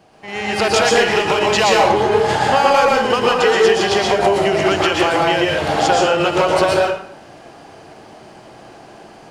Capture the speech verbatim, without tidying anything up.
I zaczekać do poniedziałku, no ale mam nadzieję, że dzisiaj po południu już będzie fajnie, że na koncert.